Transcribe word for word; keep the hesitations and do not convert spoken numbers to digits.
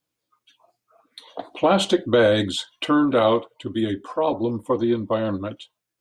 Plastic bags turned out to be a problem for the environment.